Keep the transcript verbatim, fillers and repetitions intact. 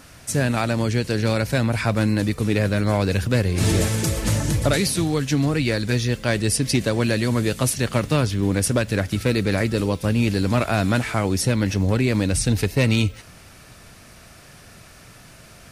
على موجات الجوهرة فام. مرحبا بكم إلى هذا الموعد الإخباري. رئيس الجمهورية الباجي قائد السبسي تولى اليوم بقصر قرطاج بمناسبة الاحتفال بالعيد الوطني للمرأة منح وسام الجمهورية من الصنف الثاني